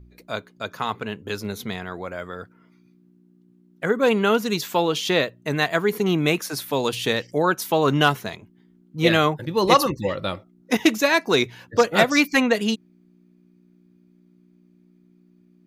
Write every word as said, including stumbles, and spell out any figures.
a, a competent businessman or whatever, everybody knows that he's full of shit and that everything he makes is full of shit or it's full of nothing. You yeah. know, and people love him for it, though. Exactly. It's but nuts. Everything that he